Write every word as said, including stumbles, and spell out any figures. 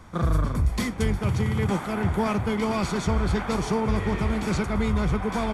Intenta Chile buscar el cuarto y lo hace sobre el sector zurdo. Justamente ese camino es ocupado